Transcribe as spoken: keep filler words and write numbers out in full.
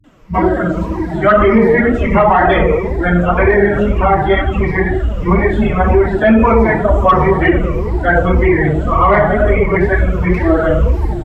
Your initiative Shikha Pandey, when other Shikha came, she said, you will see when you ten percent of what you did, that will be it. So how I think the equation will be